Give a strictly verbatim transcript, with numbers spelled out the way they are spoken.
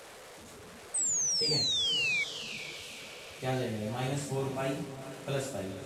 ठीक है, क्या जाएगा minus four pi plus pi